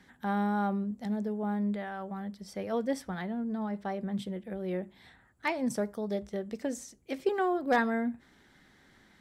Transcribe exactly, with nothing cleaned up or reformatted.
Um, another one that I wanted to say, oh, this one, I don't know if I mentioned it earlier. I encircled it uh, because if you know grammar,